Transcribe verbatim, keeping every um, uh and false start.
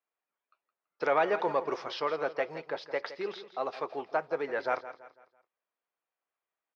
Treballa com a professora de tècniques tèxtils a la Facultat de Belles Arts.